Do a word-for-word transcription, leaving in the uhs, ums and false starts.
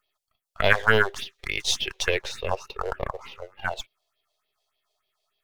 I heard speech to text software also has